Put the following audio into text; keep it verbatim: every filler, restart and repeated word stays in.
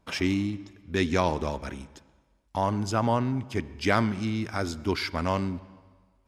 بخشید به یاد آورید آن زمان که جمعی از دشمنان